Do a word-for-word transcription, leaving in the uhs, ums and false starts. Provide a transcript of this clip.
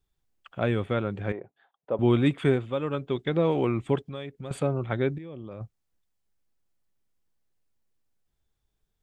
ايوه فعلا دي حقيقة. طب وليك في فالورانت وكده والفورتنايت مثلا والحاجات دي ولا؟